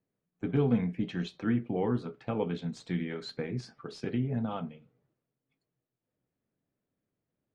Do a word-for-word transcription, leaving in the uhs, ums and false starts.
The building features three floors of television studio space for City and Omni.